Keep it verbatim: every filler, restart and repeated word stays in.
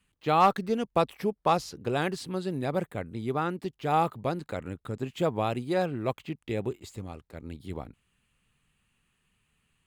چاک دِنہٕ پتہٕ چھُ پَس گلینڈَس منٛز نٮ۪بر کڑنہٕ یِوان تہٕ چاک بنٛد کرنہٕ خٲطرٕ چھےٚ واریٛاہ لۄکچہِ ٹیبہٕ استعمال کرنہٕ یِوان۔